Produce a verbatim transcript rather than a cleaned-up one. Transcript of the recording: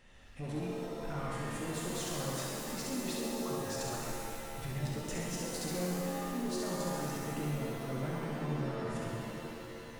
Heavy, powerful, forceful strides distinguish the walk of this type. If he has but ten steps to go, he will start off with the beginning of a rapid roller coaster.